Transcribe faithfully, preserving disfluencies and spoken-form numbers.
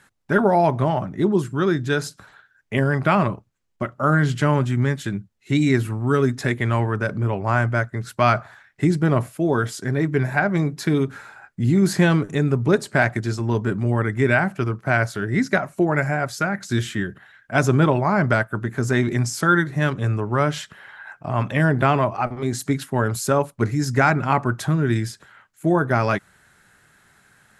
They were all gone. It was really just Aaron Donald. But Ernest Jones, you mentioned, he is really taking over that middle linebacking spot. He's been a force, and they've been having to use him in the blitz packages a little bit more to get after the passer. He's got four and a half sacks this year as a middle linebacker because they've inserted him in the rush. Um, Aaron Donald, I mean, speaks for himself, but he's gotten opportunities for a guy like